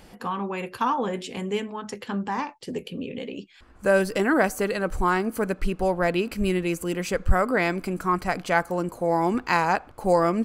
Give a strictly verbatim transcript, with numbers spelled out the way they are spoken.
gone away to college and then want to come back to the community. Those interested in applying for the People Ready Communities Leadership Program can contact Jacqueline Corum at corum